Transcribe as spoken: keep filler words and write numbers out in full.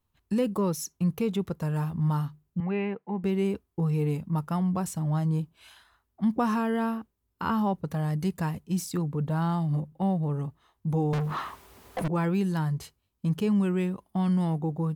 Lagos, nke jupụtara ma nwee obere ohere maka mgbasawanye, mpaghara ahọpụtara dịka isi obodo ọhụrụ bụ Gwariland, nke nwere ọnụọgụgụ